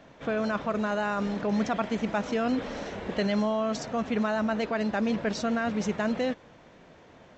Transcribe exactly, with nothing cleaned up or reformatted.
Fue una jornada con mucha participación, tenemos confirmadas más de cuarenta mil personas visitantes.